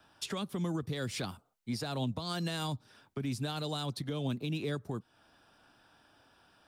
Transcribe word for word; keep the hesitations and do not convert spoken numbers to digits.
struck from a repair shop. He's out on bond now, but he's not allowed to go on any airport